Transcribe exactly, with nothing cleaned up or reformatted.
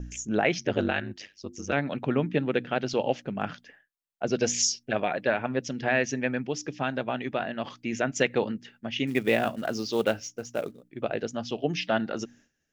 leichtere Land sozusagen. Und Kolumbien wurde gerade so aufgemacht. Also das, da war, da haben wir zum Teil, sind wir mit dem Bus gefahren, da waren überall noch die Sandsäcke und Maschinengewehr und also so, dass, dass da überall das noch so rumstand. Also